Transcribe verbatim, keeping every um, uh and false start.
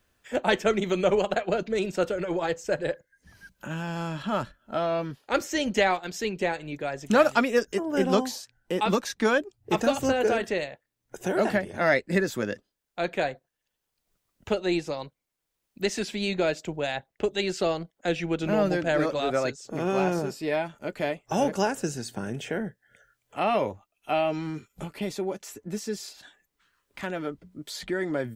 I don't even know what that word means. I don't know why I said it. Uh huh. Um, I'm seeing doubt. I'm seeing doubt in you guys again. No, no I mean it. It, it looks. It I've, looks good. It I've got a third good. idea. A third okay. idea. All right. Hit us with it. Okay. Put these on. This is for you guys to wear. Put these on as you would a normal oh, they're, pair they're, of glasses. They're like uh, glasses. Yeah. Okay. Oh, right. Glasses is fine. Sure. Oh. Um. Okay. So what's this? Is kind of obscuring my